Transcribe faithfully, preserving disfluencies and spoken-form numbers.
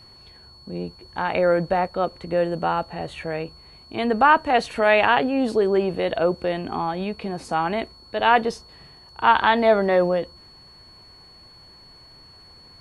We, I arrowed back up to go to the bypass tray. And the bypass tray, I usually leave it open. Uh, you can assign it, but I just, I, I never know what